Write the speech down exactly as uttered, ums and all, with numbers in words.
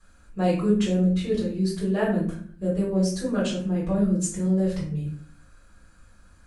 My good German tutor used to lament that there was too much of my boyhood still left in me.